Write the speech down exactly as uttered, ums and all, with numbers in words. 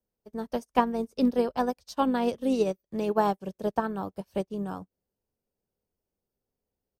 nad oes ganddynt unrhyw electronau rydd neu wefr drydanol gyffredinol.